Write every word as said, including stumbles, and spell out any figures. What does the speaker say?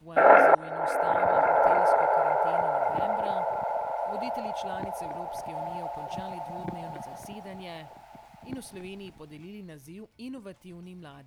V Walesu in ustavili hotelsko karanteno novembra, voditelji članic Evropske unije končali dvodnevno zasedanje in v Sloveniji podelili naziv Inovativni mladi.